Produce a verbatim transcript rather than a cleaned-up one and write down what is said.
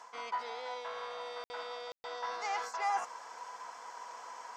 This just